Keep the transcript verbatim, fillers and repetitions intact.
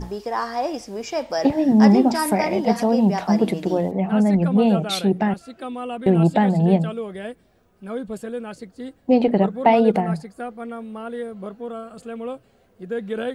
बिक रहा है इस विषय पर अधिक जानकारी यहाँ के व्यापारी ने दी। 然后呢你面也吃一半，有一半的面，नवी फसले नाशिकची 面就给它掰一半。 नाशिकचा पण माल भरपूर असल्यामुळे इथे गिराईक